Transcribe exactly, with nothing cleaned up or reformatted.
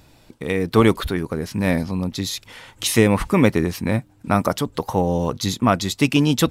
えー、努力というかですね、その自主規制も含めてですね、なんかちょっとこう自、まあ、自主的にちょっ